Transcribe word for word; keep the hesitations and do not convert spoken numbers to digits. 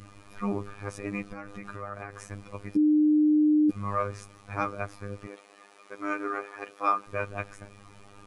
Truth has any particular accent of its own. Moralists have asserted the murderer had found that accent.